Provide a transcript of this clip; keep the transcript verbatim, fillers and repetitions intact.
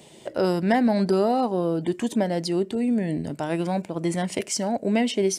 euh, même en dehors euh, de toute maladie auto-immune, par exemple lors des infections ou même chez les